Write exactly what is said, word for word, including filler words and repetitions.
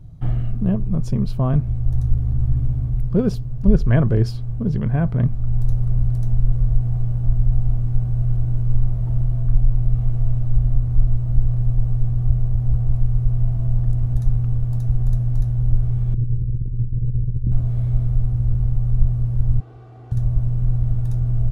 Yep, that seems fine. Look at this, look at this mana base. What is even happening?